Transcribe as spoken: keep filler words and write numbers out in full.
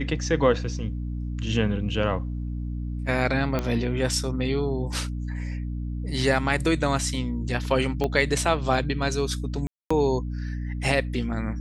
E o que que você gosta, assim, de gênero no geral? Caramba, velho, eu já sou meio. Já mais doidão, assim. Já foge um pouco aí dessa vibe, mas eu escuto muito rap, mano.